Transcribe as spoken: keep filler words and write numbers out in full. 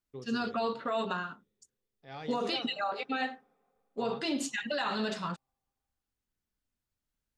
就那个 GoPro 吗？然后也不我并没有，因为我并前不了那么长。